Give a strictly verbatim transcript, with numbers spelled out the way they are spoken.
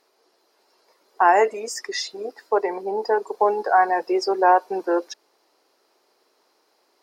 All dies geschieht vor dem Hintergrund einer desolaten Wirtschaft.